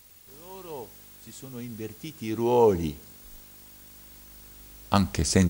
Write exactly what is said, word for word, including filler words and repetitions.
Loro si sono invertiti i ruoli, anche senza